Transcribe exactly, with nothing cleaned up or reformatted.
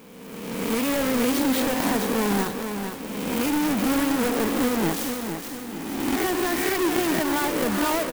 Maybe a relationship has blown up. Maybe you're dealing with an illness. Because there's certain things in life that blow